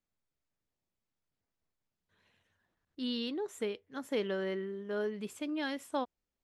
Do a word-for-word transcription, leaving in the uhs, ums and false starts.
Y no sé, no sé, lo del, lo del diseño, eso.